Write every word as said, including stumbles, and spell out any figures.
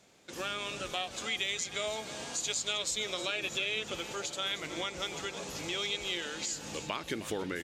Ground about three days ago. It's just now seeing the light of day for the first time in one hundred million years. The Bakken Formation.